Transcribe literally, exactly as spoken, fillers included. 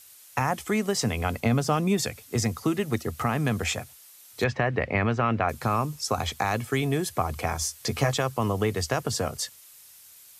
Ad-free listening on Amazon Music is included with your Prime membership. Just head to amazon.com slash ad-free news podcasts to catch up on the latest episodes.